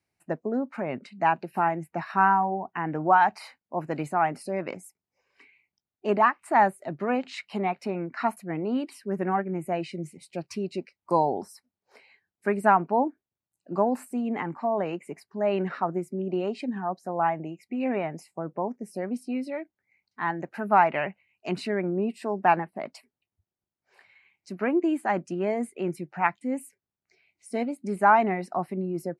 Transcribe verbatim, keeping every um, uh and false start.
the blueprint that defines the how and the what of the designed service. It acts as a bridge connecting customer needs with an organization's strategic goals. For example, Goldstein and colleagues explain how this mediation helps align the experience for both the service user and the provider, ensuring mutual benefit. To bring these ideas into practice, service designers often use a